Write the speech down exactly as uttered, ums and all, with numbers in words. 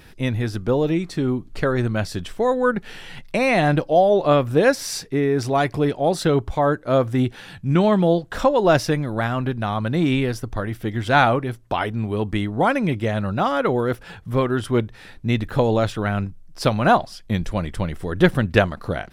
in his ability to carry the message forward. And all of this is likely also part of the normal coalescing around a nominee as the party figures out if Biden will be running again or not, or if voters would need to coalesce around someone else in twenty twenty-four, a different Democrat.